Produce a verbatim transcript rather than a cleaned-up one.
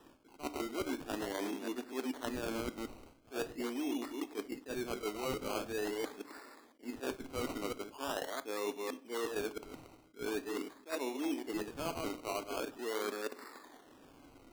Würde, wurden keine Versioni because he said it had a word on the interpretation of the fire. So there is several reasons in the development process where